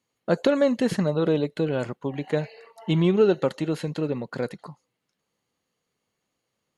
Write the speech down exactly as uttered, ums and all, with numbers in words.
Actualmente es senador electo de la República y miembro del Partido Centro Democrático.